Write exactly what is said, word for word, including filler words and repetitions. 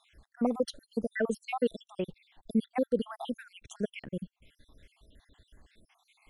Mother told me that I was very ugly, and that nobody would ever like to look at me.